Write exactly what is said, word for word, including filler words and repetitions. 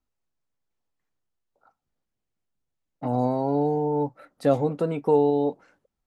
ああ、じゃあ本当にこう、